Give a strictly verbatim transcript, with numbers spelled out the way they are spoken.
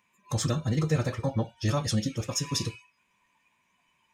Quand soudain un hélicoptère attaque le campement, Gérard et son équipe doivent partir aussitôt.